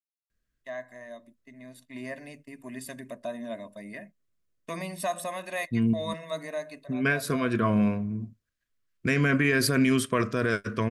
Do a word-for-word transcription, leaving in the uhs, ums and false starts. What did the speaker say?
क्या कहे, अब इतनी न्यूज क्लियर नहीं थी, पुलिस अभी पता नहीं लगा पाई है। तो मीन्स आप समझ रहे हैं कि फोन हम्म। वगैरह कितना मैं ज्यादा। समझ रहा हूँ। नहीं, मैं भी ऐसा न्यूज़ पढ़ता रहता हूँ।